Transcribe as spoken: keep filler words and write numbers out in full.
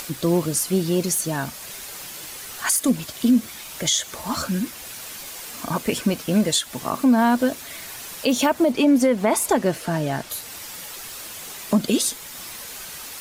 Doris, wie jedes Jahr. Hast du mit ihm gesprochen? Ob ich mit ihm gesprochen habe? Ich habe mit ihm Silvester gefeiert. Und ich?